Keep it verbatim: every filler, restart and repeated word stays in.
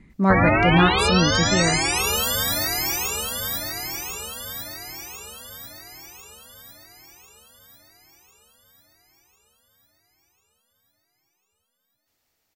Margaret did not seem to hear.